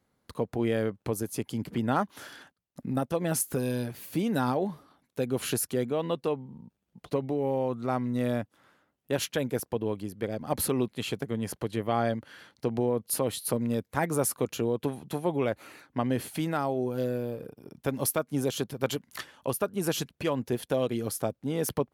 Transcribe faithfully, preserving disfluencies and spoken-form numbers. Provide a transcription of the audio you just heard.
podkopuje pozycję Kingpina. Natomiast finał tego wszystkiego, no to, to było dla mnie... Ja szczękę z podłogi zbierałem. Absolutnie się tego nie spodziewałem. To było coś, co mnie tak zaskoczyło. Tu, tu w ogóle mamy finał, ten ostatni zeszyt, znaczy ostatni zeszyt, piąty, w teorii ostatni, jest pod,